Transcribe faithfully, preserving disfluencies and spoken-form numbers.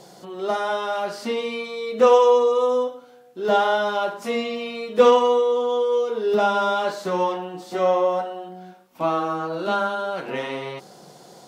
La si do, la si do, la son son, fa la re.